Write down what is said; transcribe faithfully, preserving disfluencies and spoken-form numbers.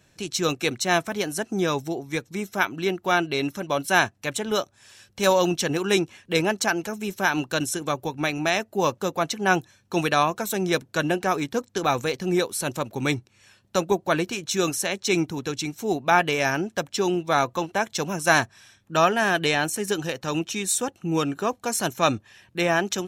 Thị trường kiểm tra phát hiện rất nhiều vụ việc vi phạm liên quan đến phân bón giả, kém chất lượng. Theo ông Trần Hữu Linh, để ngăn chặn các vi phạm cần sự vào cuộc mạnh mẽ của cơ quan chức năng. Cùng với đó, các doanh nghiệp cần nâng cao ý thức tự bảo vệ thương hiệu sản phẩm của mình. Tổng cục Quản lý Thị trường sẽ trình Thủ tướng Chính phủ ba đề án tập trung vào công tác chống hàng giả. Đó là đề án xây dựng hệ thống truy xuất nguồn gốc các sản phẩm, đề án chống